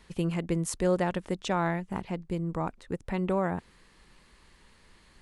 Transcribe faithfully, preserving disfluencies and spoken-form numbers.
Everything had been spilled out of the jar that had been brought with Pandora.